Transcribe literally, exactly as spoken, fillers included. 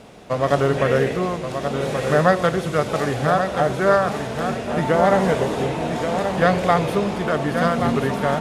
Maka daripada itu, maka daripada memang tadi sudah terlihat ada tiga orang ya dok, yang langsung tidak bisa diberikan